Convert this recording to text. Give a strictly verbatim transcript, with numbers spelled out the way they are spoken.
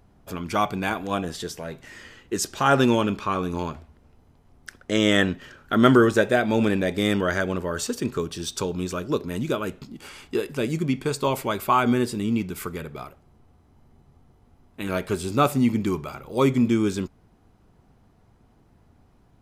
And I'm dropping that one. It's just like, it's piling on and piling on. And I remember it was at that moment in that game where I had one of our assistant coaches told me, he's like, look, man, you got like, like you could be pissed off for like five minutes and then you need to forget about it. And you're like, because there's nothing you can do about it. All you can do is improve.